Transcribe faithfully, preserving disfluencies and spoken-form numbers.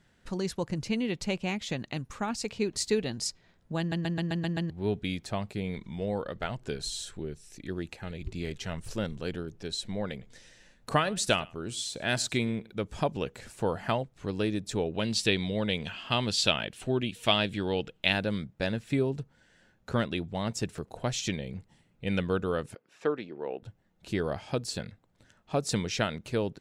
Police will continue to take action and prosecute students when... We'll be talking more about this with Erie County D A John Flynn later this morning. Crime Stoppers asking the public for help related to a Wednesday morning homicide. forty-five-year-old Adam Benefield, currently wanted for questioning in the murder of thirty-year-old Kiera Hudson. Hudson was shot and killed